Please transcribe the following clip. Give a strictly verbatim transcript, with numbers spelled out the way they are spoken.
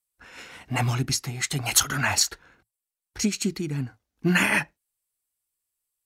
Nemohli byste ještě něco donést? Příští týden? Ne!